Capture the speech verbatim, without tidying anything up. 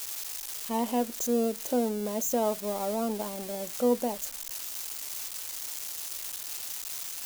I have to turn myself around and go back.